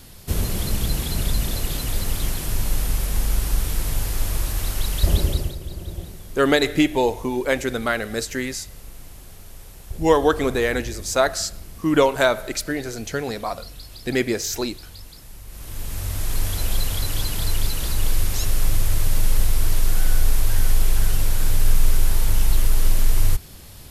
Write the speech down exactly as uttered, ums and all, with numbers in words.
There are many people who enter the minor mysteries, who are working with the energies of sex, who don't have experiences internally about it. They may be asleep.